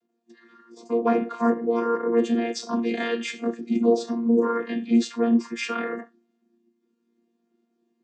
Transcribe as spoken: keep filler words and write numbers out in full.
The White Cart Water originates on the edge of Eaglesham Moor in East Renfrewshire.